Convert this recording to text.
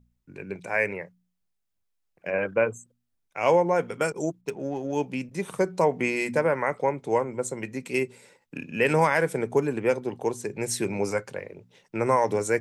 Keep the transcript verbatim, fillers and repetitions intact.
الامتحان يعني. آه بس اه والله ب- ب- وبت- و- وبيديك خطة وبيتابع معاك وان تو وان، مثلا بيديك ايه، لان هو عارف ان كل اللي بياخدوا الكورس نسيوا المذاكرة يعني، ان انا اقعد واذاكر